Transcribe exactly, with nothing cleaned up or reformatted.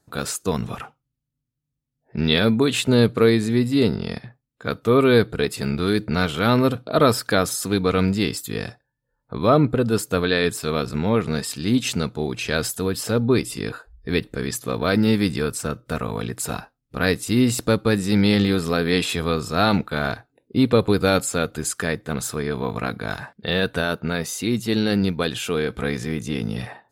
Кастонвар. Необычное произведение, которое претендует на жанр рассказ с выбором действия. Вам предоставляется возможность лично поучаствовать в событиях, ведь повествование ведется от второго лица. Пройтись по подземелью зловещего замка и попытаться отыскать там своего врага. Это относительно небольшое произведение.